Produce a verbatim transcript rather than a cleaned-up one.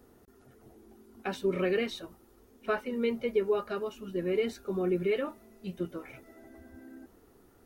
A su regreso, fácilmente llevó a cabo sus deberes como librero y tutor.